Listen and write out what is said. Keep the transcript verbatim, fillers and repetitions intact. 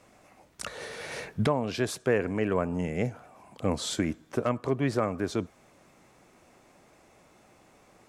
dont j'espère m'éloigner ensuite en produisant des objets